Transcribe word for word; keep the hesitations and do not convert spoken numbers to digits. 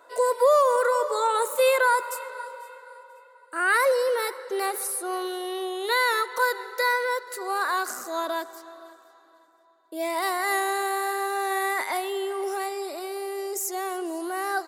قبور بعثرت علمت نفس ما قدمت وأخرت يا